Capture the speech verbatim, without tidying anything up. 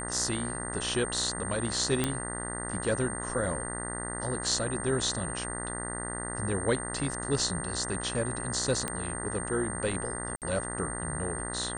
The sea, the ships, the mighty city, the gathered crowd, all excited their astonishment, and their white teeth glistened as they chatted incessantly with a very babel of laughter and noise.